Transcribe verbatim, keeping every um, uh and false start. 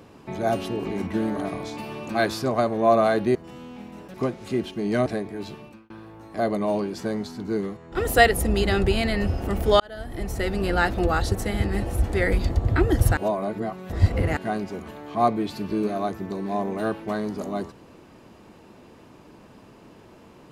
It was absolutely a dream house. I still have a lot of ideas. What keeps me young, I think, is having all these things to do. I'm excited to meet him. Being in from Florida and saving a life in Washington, it's very, I'm excited. Well, I've got all kinds of hobbies to do. I like to build model airplanes. I like to